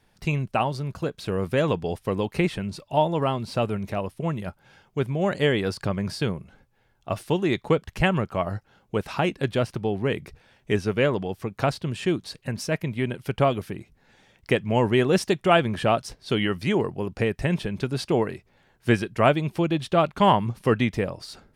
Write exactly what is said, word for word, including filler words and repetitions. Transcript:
fifteen thousand clips are available for locations all around Southern California, with more areas coming soon. A fully equipped camera car with height-adjustable rig is available for custom shoots and second-unit photography. Get more realistic driving shots so your viewer will pay attention to the story. Visit driving footage dot com for details.